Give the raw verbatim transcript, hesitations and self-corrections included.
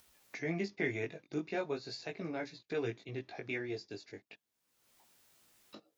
During this period, Lupia was the second largest village in the Tiberias District.